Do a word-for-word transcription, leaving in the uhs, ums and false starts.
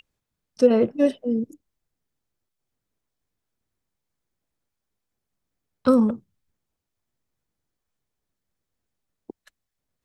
对，就是嗯。